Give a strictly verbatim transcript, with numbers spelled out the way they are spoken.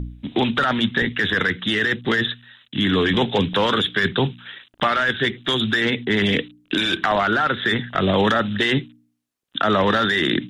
un trámite que se requiere, pues, y lo digo con todo respeto, para efectos de eh, avalarse a la hora de a la hora de